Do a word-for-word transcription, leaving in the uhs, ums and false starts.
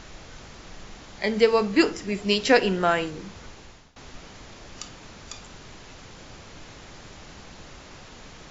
and they were built with nature in mind.